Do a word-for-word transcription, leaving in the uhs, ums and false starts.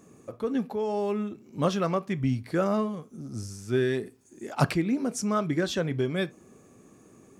קודם כל, מה שלמדתי בעיקר זה הכלים עצמם, בגלל שאני באמת